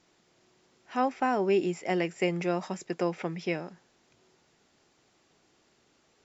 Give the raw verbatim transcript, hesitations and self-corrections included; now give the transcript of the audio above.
how far away is Alexandra Hospital from here